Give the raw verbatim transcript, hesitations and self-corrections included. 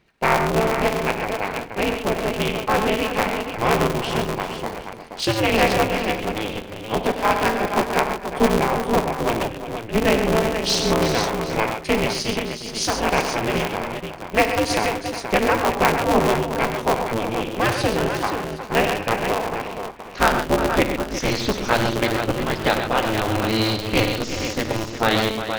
ซึ่งในรายการแห่งนี้เขาจะพาท่านไปพบกับคุณหลาวทั่วประเทศอยู่ในเมืองสเมอร์นารัฐเทนเนสซีสหรัฐอเมริกาและที่สามจะนำเอาการข้อมูลการครอบครัวนี้มาเสนอข่าวและการบอกท่านผู้เป็นศรีสุพรรณเป็นคนมาจากบ้านเงาในเขตเซมไฟ